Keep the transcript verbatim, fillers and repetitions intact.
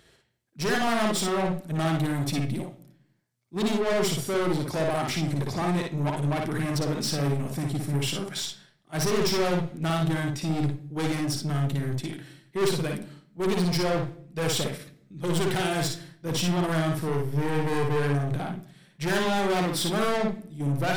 Jeremiah Robertson Earl, a non-guaranteed deal. Liddy Waters the third is a club option. You can decline it and wipe your hands of it and say, you know, thank you for your service. Isaiah Joe, non-guaranteed. Wiggins, non-guaranteed. Here's the thing. Wiggins and Joe, they're safe. Those are guys that you want around for a very, very, very long time. Jeremiah Robertson Earl, you invest